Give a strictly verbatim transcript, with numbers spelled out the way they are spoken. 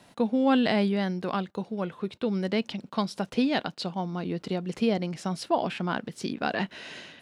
Alkohol är ju ändå alkoholsjukdom. När det kan konstaterat så har man ju ett rehabiliteringsansvar som arbetsgivare.